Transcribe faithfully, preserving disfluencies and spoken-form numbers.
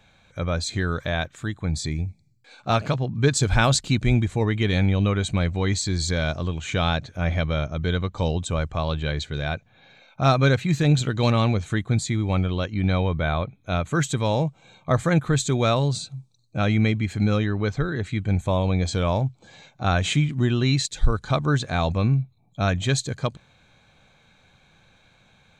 of us here at Frequency. A couple bits of housekeeping before we get in. You'll notice my voice is uh, a little shot. I have a, a bit of a cold, so I apologize for that. Uh, but a few things that are going on with Frequency we wanted to let you know about. Uh, first of all, our friend Krista Wells, uh, you may be familiar with her if you've been following us at all. Uh, she released her covers album uh, just a couple